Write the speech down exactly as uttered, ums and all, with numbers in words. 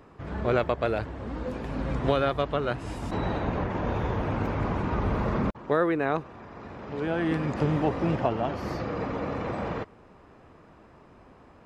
Wala pa pala. Wala pa pala. Where are we now? We are in Gyeongbokgung Palace.